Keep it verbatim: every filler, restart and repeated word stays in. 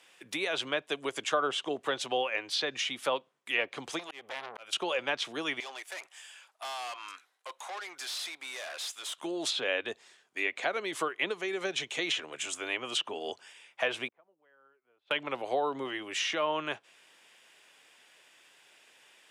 Diaz met the, with the charter school principal and said she felt yeah, completely abandoned by the school, and that's really the only thing. Um, according to C B S, the school said the Academy for Innovative Education, which is the name of the school, has become aware the segment of a horror movie was shown